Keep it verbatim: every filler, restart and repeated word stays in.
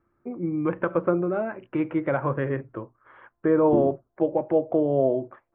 no está pasando nada, ¿qué, qué carajos es esto? Pero poco a poco